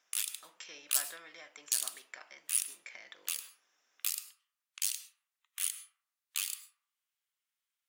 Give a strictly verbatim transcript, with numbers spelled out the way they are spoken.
Okay, but I don't really have things about makeup and skincare though.